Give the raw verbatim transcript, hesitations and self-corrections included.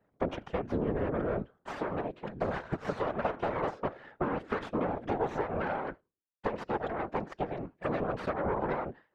bunch of kids in your neighborhood. So many kids. So many kids. When we first moved, it was in uh, Thanksgiving, around Thanksgiving. And then when summer rolled around,